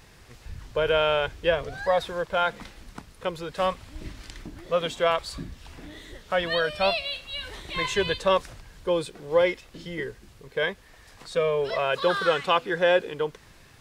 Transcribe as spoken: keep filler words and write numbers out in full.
But uh, yeah, with the Frost River pack, comes with a tump, leather straps. How you wear a tump, make sure the tump goes right here, okay? So uh, don't put it on top of your head and don't